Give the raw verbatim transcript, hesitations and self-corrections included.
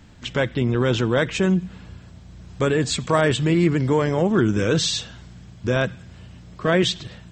expecting the resurrection. But it surprised me, even going over this, that Christ